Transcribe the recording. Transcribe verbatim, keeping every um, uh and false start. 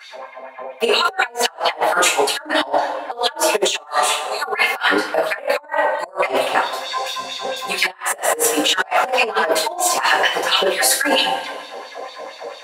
The authorized Top-Down Virtual Terminal allows you to charge or refund a credit card or bank account. You can access this feature by clicking on the Tools tab at the top of your screen.